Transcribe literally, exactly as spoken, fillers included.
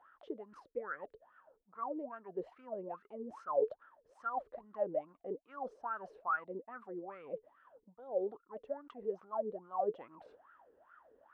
wretched in spirit, groaning under the feeling of insult, self-condemning, and ill-satisfied in every way, Bold returned to his London lodgings.